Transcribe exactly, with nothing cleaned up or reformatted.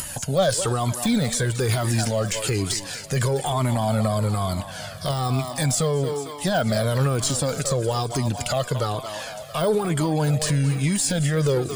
West around Phoenix, they have these large caves that go on and on and on and on. Um, and so, yeah, man, I don't know. It's just a, it's a wild thing to talk about. I want to go into, you said you're the